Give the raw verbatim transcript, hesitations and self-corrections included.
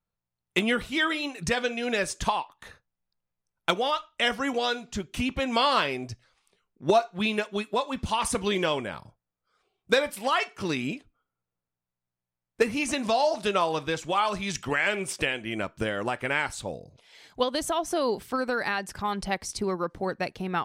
and you're hearing Devin Nunes talk, I want everyone to keep in mind what we know, we, what we possibly know now. That it's likely that he's involved in all of this while he's grandstanding up there like an asshole. Well, this also further adds context to a report that came out